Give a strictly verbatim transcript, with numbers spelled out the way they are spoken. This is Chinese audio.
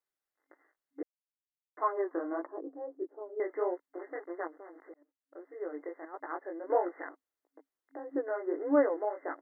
创业者呢，他一开始创业就不是只想赚钱，而是有一个想要达成的梦想。但是呢，也因为有梦想，